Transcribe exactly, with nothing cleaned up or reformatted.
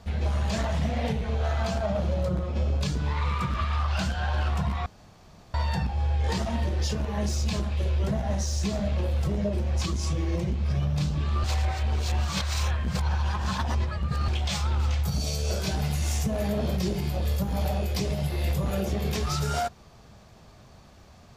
Try something less than ability to